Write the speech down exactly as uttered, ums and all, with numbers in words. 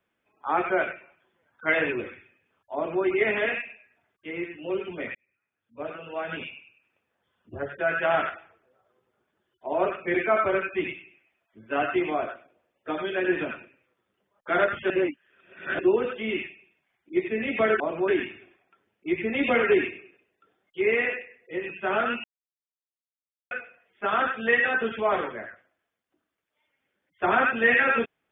आकर खड़े हुए, और वो ये है कि इस मुल्क में बदउनवानी, भ्रष्टाचार और फिरका परस्ती, जातिवाद, कम्युनलिज्म, करप्शन, दो चीज इतनी बढ़ और वही इतनी बढ़ गई कि इंसान सांस लेना दुश्वार हो गया। सांस लेना